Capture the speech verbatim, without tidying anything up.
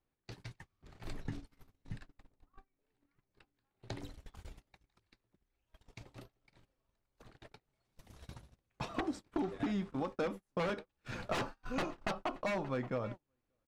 Those poor people, what the fuck? Oh my god.